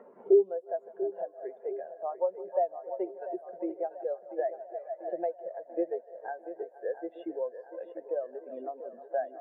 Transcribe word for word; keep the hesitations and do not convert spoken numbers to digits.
almost as a contemporary figure. So I wanted them to think that this could be a young girl today, to make it as vivid as, as if she was a girl living in London today.